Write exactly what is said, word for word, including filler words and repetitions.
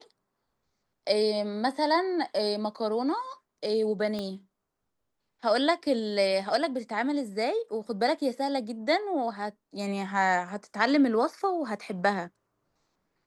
آآ مثلًا آآ مكرونة آآ وبانيه. هاقول لك ال هاقول لك بتتعمل إزاي، وخُد بالك هي سهلة جدًا وهت يعني ه هتتعلّم الوصفة وهتحبها.